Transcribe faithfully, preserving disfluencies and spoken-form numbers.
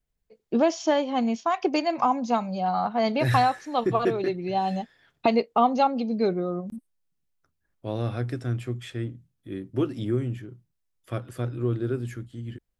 Ve şey hani sanki benim amcam ya. Hani benim hayatımda var öyle biri yani. Hani amcam gibi görüyorum. Valla hakikaten çok şey. E, bu arada iyi oyuncu. Farklı farklı rollere de çok iyi giriyor.